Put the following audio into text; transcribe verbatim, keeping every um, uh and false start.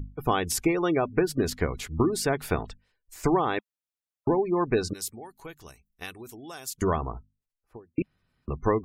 Certified Scaling Up Business Coach Bruce Eckfeldt. Thrive, grow your business more quickly and with less drama. For the program.